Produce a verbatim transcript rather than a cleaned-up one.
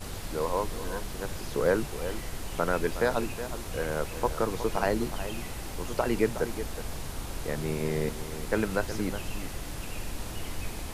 لو هو نفس السؤال، فانا بالفعل آه بفكر بصوت عالي، بصوت عالي جدا، يعني بكلم نفسي